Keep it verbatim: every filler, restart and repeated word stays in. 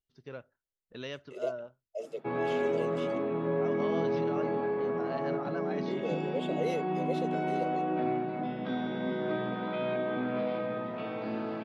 افتكرها، اللي هي بتبقى قصدك جي اي جي؟ اه جي ايوه، هي معايا انا معلقه معايا ايه جي. يا باشا عيب يا باشا، ده دي لعبتي.